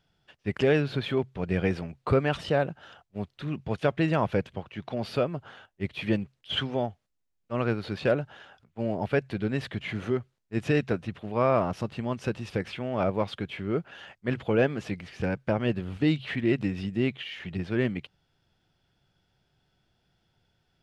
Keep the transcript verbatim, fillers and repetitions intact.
C'est que les réseaux sociaux, pour des raisons commerciales, vont tout, pour te faire plaisir en fait, pour que tu consommes et que tu viennes souvent dans le réseau social, vont en fait te donner ce que tu veux. Et tu sais, tu éprouveras un sentiment de satisfaction à avoir ce que tu veux. Mais le problème, c'est que ça permet de véhiculer des idées que je suis désolé, mais